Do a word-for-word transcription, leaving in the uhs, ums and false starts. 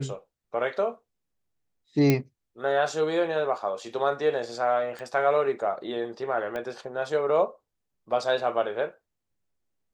¿correcto? Sí. No has subido ni has bajado. Si tú mantienes esa ingesta calórica y encima le metes gimnasio, bro, vas a desaparecer.